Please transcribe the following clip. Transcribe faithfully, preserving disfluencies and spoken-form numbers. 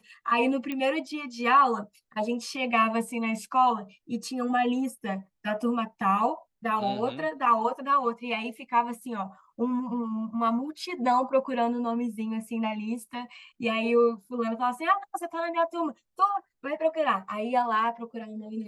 Aí no primeiro dia de aula, a gente chegava assim na escola e tinha uma lista da turma tal, da Uhum. outra, da outra, da outra. E aí ficava assim, ó, um- um- uma multidão procurando o nomezinho assim na lista. E aí o fulano falava assim: ah, você tá na minha turma, tô, vai procurar. Aí ia lá procurar o nome